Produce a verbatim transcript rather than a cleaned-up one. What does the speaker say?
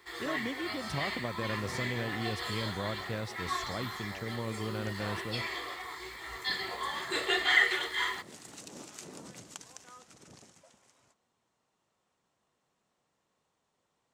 You know, Biggie did talk about that on the Sunday Night E S P N broadcast, the strife and turmoil going on in Venezuela.